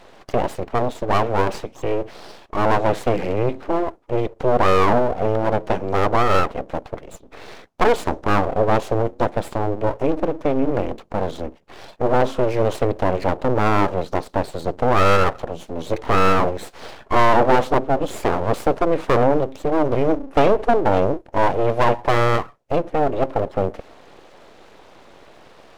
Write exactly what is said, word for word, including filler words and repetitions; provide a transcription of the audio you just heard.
que assim, vamos supor um acha que ela vai ser rica e plural em uma determinada área para turismo. Para São Paulo, eu gosto muito da questão do entretenimento, por exemplo. Eu gosto de um cemitério de automóveis, das peças de teatros, musicais. Uh, eu gosto da produção. Você está me falando que Londrina tem também, uh, e vai estar, em teoria, pelo que eu entendi,